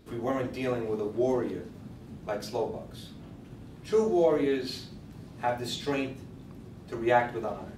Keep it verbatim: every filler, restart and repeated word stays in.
if we weren't dealing with a warrior like Slowbucks. True warriors have the strength to react with honor.